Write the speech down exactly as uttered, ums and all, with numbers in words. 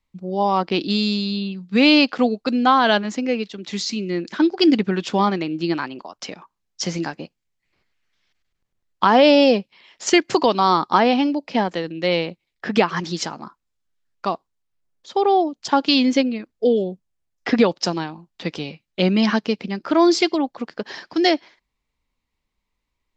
모호하게 이 왜 그러고 끝나라는 생각이 좀 들 수 있는 한국인들이 별로 좋아하는 엔딩은 아닌 것 같아요. 제 생각에. 아예 슬프거나 아예 행복해야 되는데 그게 아니잖아. 그러니까 서로 자기 인생에 오 그게 없잖아요. 되게 애매하게 그냥 그런 식으로 그렇게 끝- 근데